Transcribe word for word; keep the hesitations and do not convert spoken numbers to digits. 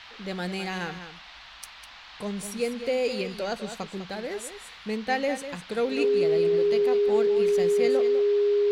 de manera consciente y en todas sus facultades mentales a Crowley y a la biblioteca por irse al cielo